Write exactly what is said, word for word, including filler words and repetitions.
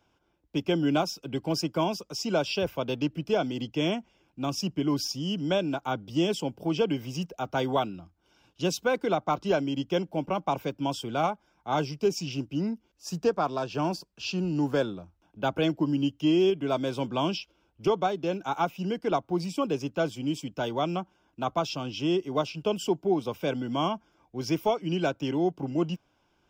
Pékin menace de conséquences si la chef des députés américains, Nancy Pelosi, mène à bien son projet de visite à Taïwan. J'espère que la partie américaine comprend parfaitement cela, a ajouté Xi Jinping, cité par l'agence Chine Nouvelle. D'après un communiqué de la Maison-Blanche, Joe Biden a affirmé que la position des États-Unis sur Taïwan n'a pas changé et Washington s'oppose fermement aux efforts unilatéraux pour modifier